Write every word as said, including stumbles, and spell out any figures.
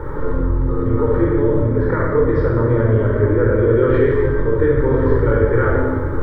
Mi confirmo, descarto que esa no é a miña prioridade a día de hoxe, o tempo esclarecerá.